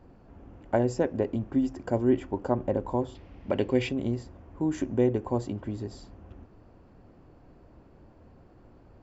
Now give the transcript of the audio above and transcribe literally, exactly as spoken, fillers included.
I accept that increased coverage will come at A cost but the question is who should bear the cost increases